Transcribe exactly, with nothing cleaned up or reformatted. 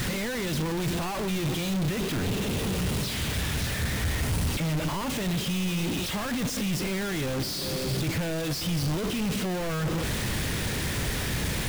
areas where we thought we had gained victory. And often he targets these areas because he's looking for